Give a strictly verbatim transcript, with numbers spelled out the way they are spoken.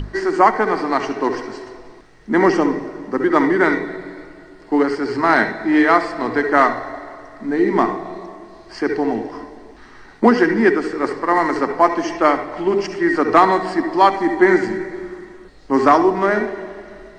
се закана за нашето општество. Не можам да бидам мирен кога се знае и е јасно дека не има се помалку. Може ние да се расправаме за патишта, клучки, за даноци, плати и пензии, но залудно е